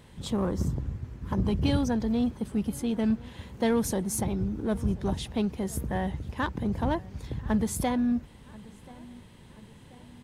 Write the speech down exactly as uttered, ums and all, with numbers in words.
chores. And the gills underneath, if we could see them, they're also the same lovely blush pink as the cap in colour, and the stem